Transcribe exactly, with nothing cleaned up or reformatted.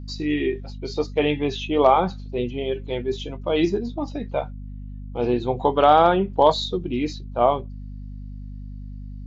se as pessoas querem investir lá, se tu tem dinheiro, quer investir no país, eles vão aceitar. Mas eles vão cobrar impostos sobre isso e tal.